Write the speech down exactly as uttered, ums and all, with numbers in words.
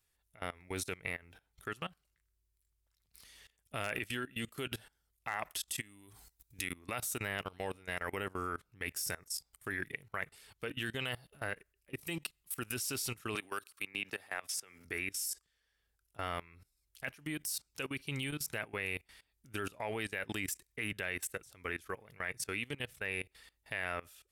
um, wisdom and charisma. Uh, if you're, you could opt to do less than that or more than that or whatever makes sense for your game, right? But you're gonna, uh, I think for this system to really work, we need to have some base um, attributes that we can use. That way, there's always at least a dice that somebody's rolling, right? So even if they have